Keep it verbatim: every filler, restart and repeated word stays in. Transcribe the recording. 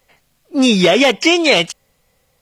你爷爷真年轻。